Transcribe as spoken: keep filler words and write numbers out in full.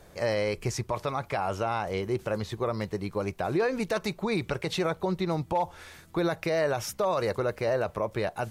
eh, che si portano a casa e dei premi sicuramente di qualità. Li ho invitati qui perché ci raccontino un po' quella che è la storia, quella che è la propria